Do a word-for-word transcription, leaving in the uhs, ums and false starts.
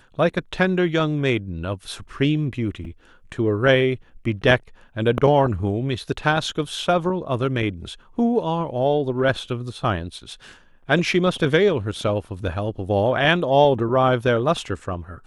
like a tender young maiden of supreme beauty, to array, bedeck, and adorn whom is the task of several other maidens, who are all the rest of the sciences, and she must avail herself of the help of all, and all derive their lustre from her.